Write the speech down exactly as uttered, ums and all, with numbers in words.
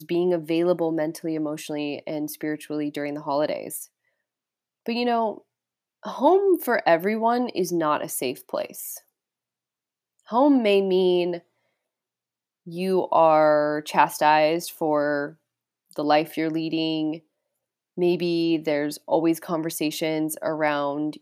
being available mentally, emotionally, and spiritually during the holidays. But you know, home for everyone is not a safe place. Home may mean you are chastised for the life you're leading. Maybe there's always conversations around